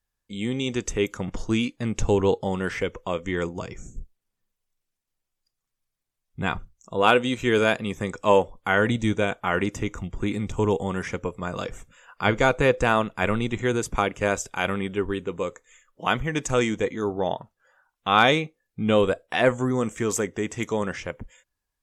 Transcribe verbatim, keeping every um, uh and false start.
you need to take complete and total ownership of your life. Now, a lot of you hear that and you think, oh, I already do that. I already take complete and total ownership of my life. I've got that down. I don't need to hear this podcast. I don't need to read the book. Well, I'm here to tell you that you're wrong. I know that everyone feels like they take ownership.